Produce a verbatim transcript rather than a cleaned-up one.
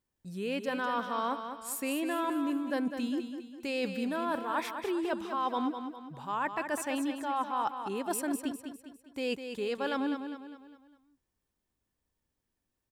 ये जनाः सेनां निन्दन्ति ते विना राष्ट्रियभावं भाटकसैनिकाः एव सन्ति। ते केवलं